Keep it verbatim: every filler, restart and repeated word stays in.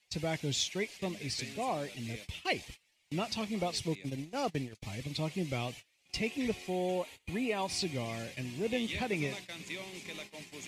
tobacco straight from a cigar in their pipe. I'm not talking about smoking the nub in your pipe. I'm talking about taking the full three-ounce cigar and ribbon cutting it